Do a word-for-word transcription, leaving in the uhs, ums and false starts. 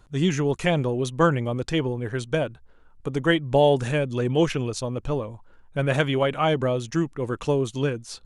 The usual candle was burning on the table near his bed, but the great bald head lay motionless on the pillow, and the heavy white eyebrows drooped over closed lids.